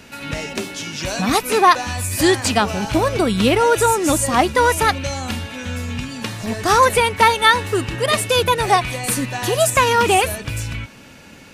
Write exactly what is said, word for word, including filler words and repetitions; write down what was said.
まずは数値がほとんどイエローゾーンの斉藤さん。お顔全体がふっくらしていたのがすっきりしたようです。